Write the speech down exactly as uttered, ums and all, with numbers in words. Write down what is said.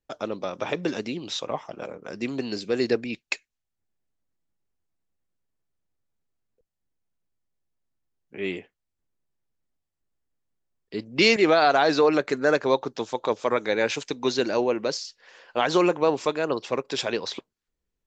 انا ب- بحب القديم الصراحة. لا، القديم بالنسبة لي ده بيك. ايه؟ اديني بقى. انا عايز اقول لك ان انا كمان كنت بفكر اتفرج عليه. انا شفت الجزء الاول بس. انا عايز اقول لك بقى مفاجأة، انا ما اتفرجتش عليه اصلا.